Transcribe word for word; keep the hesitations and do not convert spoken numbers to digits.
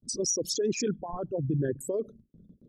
It's a substantial part of the network.